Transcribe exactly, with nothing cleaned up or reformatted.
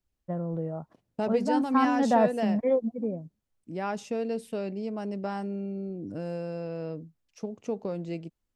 oluyor. O Tabii yüzden canım sen ya ne dersin? şöyle Nereye, nereye? ya şöyle söyleyeyim hani ben eee, çok çok önce gittim.